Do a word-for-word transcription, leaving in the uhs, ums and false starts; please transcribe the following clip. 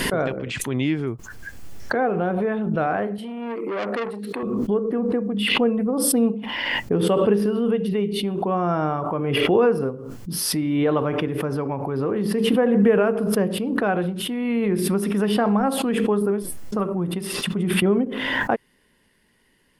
Cara, tempo disponível? Cara, na verdade, eu acredito que eu vou ter um tempo disponível sim. Eu só preciso ver direitinho com a, com a minha esposa se ela vai querer fazer alguma coisa hoje. Se tiver liberado tudo certinho, cara, a gente. Se você quiser chamar a sua esposa também, se ela curtir esse tipo de filme, a